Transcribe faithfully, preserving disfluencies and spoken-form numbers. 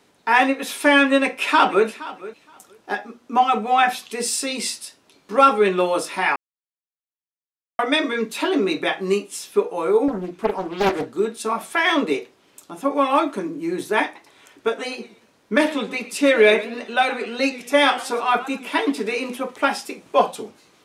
and it was found in a cupboard at my wife's deceased brother-in-law's house. I remember him telling me about neat's foot oil and he put it on leather goods, so I found it. I thought, well, I can use that, but the metal deteriorated and a load of it leaked out, so I've decanted it into a plastic bottle.